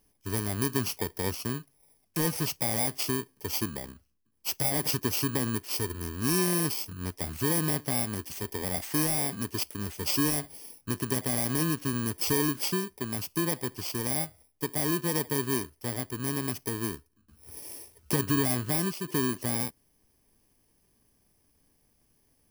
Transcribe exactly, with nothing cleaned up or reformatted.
για να μην τον σκοτώσουν, όρθιος παράξε το σύμπαν. Σπάραξε το σύμπαν με τις ερμηνείες, με τα βλέμματα, με τη φωτογραφία, με τη σκηνοθεσία, με την καταραμένη την εξέλιξη που μας πήρε από τη σειρά το καλύτερο παιδί, το αγαπημένο μας παιδί. Και αντιλαμβάνεσαι τελικά